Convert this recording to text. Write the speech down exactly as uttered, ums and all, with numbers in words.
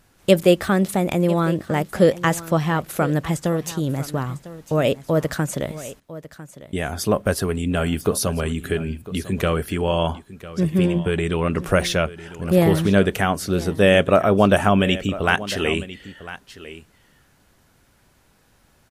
If they can't find anyone, can't like could anyone, ask for help like, from the pastoral team as well, or it, or the counselors. Yeah, it's a lot better when you know you've got somewhere you can you can go if you are mm-hmm. feeling bullied or under pressure. And of yeah. course, we know the counselors yeah. are there, but I wonder how many people actually